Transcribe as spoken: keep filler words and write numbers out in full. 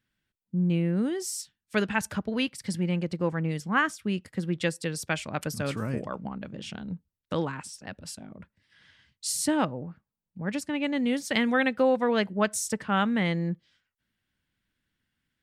news for the past couple weeks because we didn't get to go over news last week because we just did a special episode right. for WandaVision, the last episode. So we're just going to get into news and we're going to go over like what's to come and